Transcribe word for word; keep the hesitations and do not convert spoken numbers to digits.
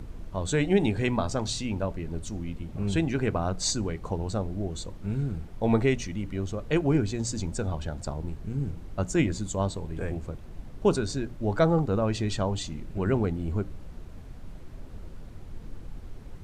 好，所以因为你可以马上吸引到别人的注意力，嗯、所以你就可以把它视为口头上的握手。嗯，我们可以举例，比如说，哎、欸，我有一件事情正好想找你，嗯，啊，这也是抓手的一部分。或者是我刚刚得到一些消息，我认为你会